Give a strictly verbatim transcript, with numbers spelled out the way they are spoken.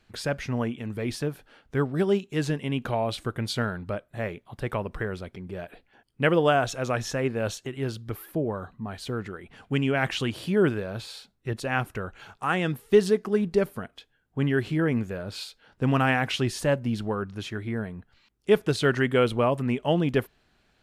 exceptionally invasive, there really isn't any cause for concern, but hey, I'll take all the prayers I can get. Nevertheless, as I say this, it is before my surgery. When you actually hear this, it's after. I am physically different when you're hearing this than when I actually said these words that you're hearing. If the surgery goes well, then the only difference